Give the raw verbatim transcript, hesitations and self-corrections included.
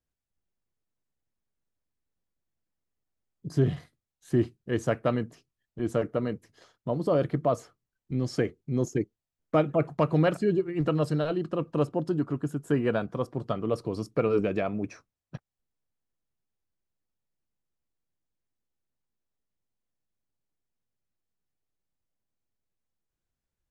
Sí, sí, exactamente, exactamente. Vamos a ver qué pasa. No sé, no sé. Para comercio yo- internacional y tra- transporte, yo creo que se seguirán transportando las cosas, pero desde allá mucho.